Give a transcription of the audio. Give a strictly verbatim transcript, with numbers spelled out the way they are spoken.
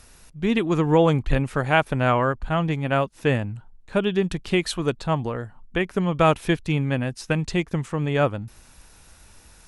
Beat it with a rolling pin for half an hour, pounding it out thin. Cut it into cakes with a tumbler. Bake them about fifteen minutes, then take them from the oven.